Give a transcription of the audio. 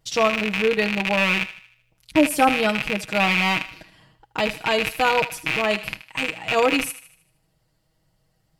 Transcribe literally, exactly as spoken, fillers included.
strongly rooted in the Word. As some young kids growing up, I, I felt like I, I already